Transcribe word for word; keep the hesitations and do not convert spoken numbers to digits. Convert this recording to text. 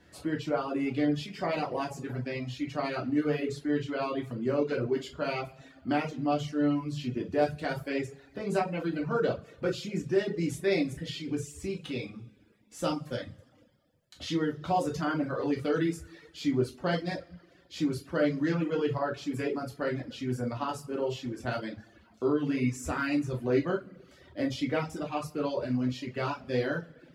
spirituality. Again, she tried out lots of different things. She tried out New Age spirituality, from yoga to witchcraft, magic mushrooms. She did death cafes, things I've never even heard of. But she did these things because she was seeking something. She recalls a time in her early thirties. She was pregnant. She was praying really, really hard. She was eight months pregnant, and she was in the hospital. She was having early signs of labor. And she got to the hospital, and when she got there,